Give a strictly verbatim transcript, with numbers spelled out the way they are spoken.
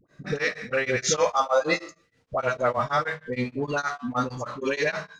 regresó a Madrid para trabajar en una manufacturera